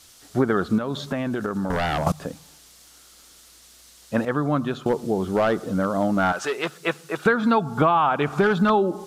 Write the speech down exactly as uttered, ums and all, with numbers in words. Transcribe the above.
where there is no standard of morality, and everyone just what was right in their own eyes. If, if, if there's no God, if there's no